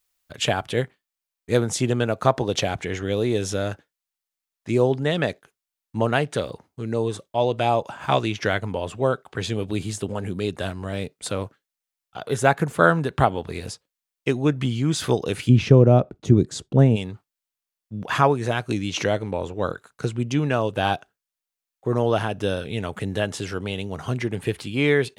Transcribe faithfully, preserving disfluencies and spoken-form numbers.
chapter. We haven't seen him in a couple of chapters, really, is uh, the old Namek, Monaito, who knows all about how these Dragon Balls work. Presumably, he's the one who made them, right? So, uh, is that confirmed? It probably is. It would be useful if he showed up to explain how exactly these Dragon Balls work, because we do know that Granola had to, you know, condense his remaining one hundred fifty years